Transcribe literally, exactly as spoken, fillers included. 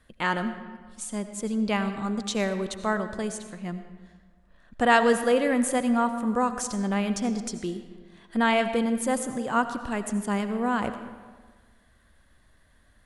Adam, he said, sitting down on the chair which Bartle placed for him. But I was later in setting off from Broxton than I intended to be, and I have been incessantly occupied since I have arrived.